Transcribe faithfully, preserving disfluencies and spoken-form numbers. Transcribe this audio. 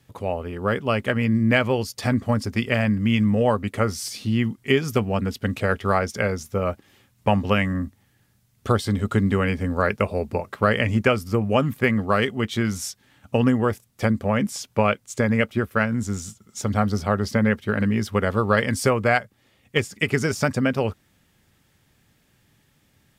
quality, right? Like, I mean, Neville's ten points at the end mean more because he is the one that's been characterized as the bumbling person who couldn't do anything right the whole book, right? And he does the one thing right, which is only worth ten points, but standing up to your friends is sometimes as hard as standing up to your enemies, whatever, right? And so that it's because it, it's sentimental.